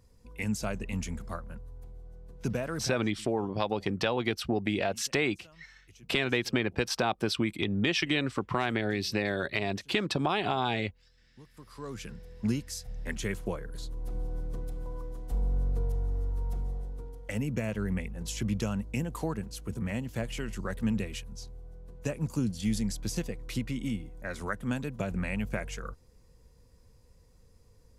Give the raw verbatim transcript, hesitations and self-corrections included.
inside the engine compartment. The battery seventy-four Republican delegates will be at stake. Candidates made a pit stop this week in Michigan for primaries there. And Kim, to my eye, look for corrosion, leaks, and chafed wires. Any battery maintenance should be done in accordance with the manufacturer's recommendations. That includes using specific P P E as recommended by the manufacturer.